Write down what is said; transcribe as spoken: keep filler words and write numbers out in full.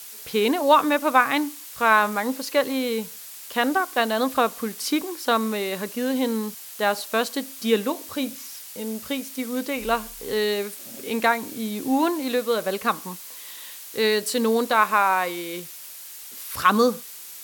pæne ord med på vejen fra mange forskellige kanter, blandt andet fra Politikken, som øh, har givet hende deres første dialogpris, en pris, de uddeler øh, en gang i ugen i løbet af valgkampen, øh, til nogen, der har øh, fremmet